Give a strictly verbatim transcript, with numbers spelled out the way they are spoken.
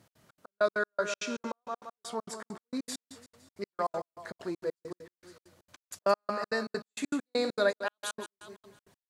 Another uh, shoot 'em up. This one's complete. These are all complete, basically. Um, and then the two games that I absolutely